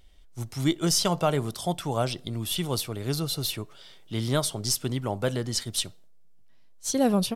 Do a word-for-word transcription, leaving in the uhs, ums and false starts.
Vous pouvez aussi en parler à votre entourage et nous suivre sur les réseaux sociaux. Les liens sont disponibles en bas de la description. Si l'aventure